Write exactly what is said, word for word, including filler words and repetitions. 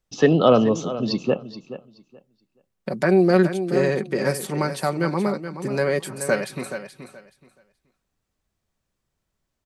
Senin aran nasıl müzikle? Ya ben böyle e, bir enstrüman çalmıyorum ama dinlemeyi çok severim.